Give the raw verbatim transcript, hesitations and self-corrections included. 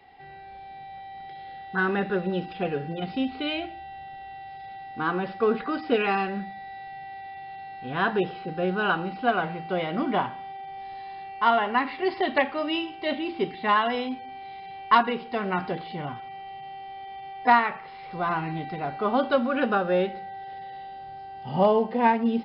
Máme první středu v měsíci. Máme zkoušku sirén. Já bych si bývala myslela, že to je nuda. Ale našli se takoví, kteří si přáli, abych to natočila. Tak schválně teda, koho to bude bavit? Houkání